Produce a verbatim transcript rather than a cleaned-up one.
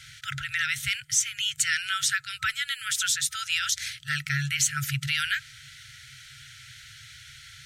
Por primera vez en Senilla nos acompañan en nuestros estudios la alcaldesa anfitriona,